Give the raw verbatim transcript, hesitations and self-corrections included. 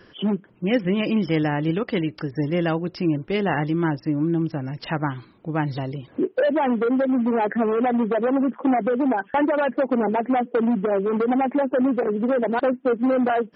Ngezinye indlela lilokhe ligcizelela ukuthi ngempela alimazi umnumzana Chabang kubandla leni. Ebandleni leli lingakhangela lizabona ukuthi khona bekula abantu abathokho nama-cluster leaders and then ama-cluster leaders kube nama-first members